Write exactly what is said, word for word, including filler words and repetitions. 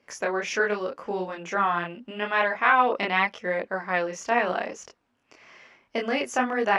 that were sure to look cool when drawn, no matter how inaccurate or highly stylized. In late summer that